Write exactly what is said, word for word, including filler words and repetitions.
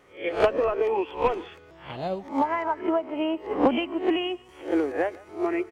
Satu lagi spons. Hello. Makai waktu diri. Budi Kutuli. Hello, Zach. Morning.